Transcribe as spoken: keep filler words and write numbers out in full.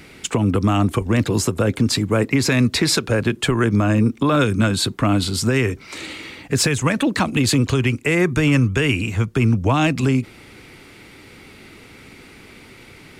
Strong demand for rentals, the vacancy rate is anticipated to remain low. No surprises there. It says rental companies including Airbnb have been widely